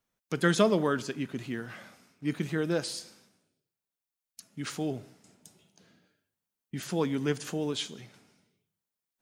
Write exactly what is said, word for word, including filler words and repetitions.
But there's other words that you could hear. You could hear this. You fool. You fool, you lived foolishly.